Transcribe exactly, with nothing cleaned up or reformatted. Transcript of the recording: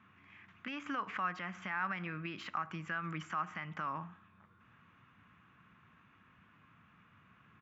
Please look for Jessia when you reach Autism Resource Centre.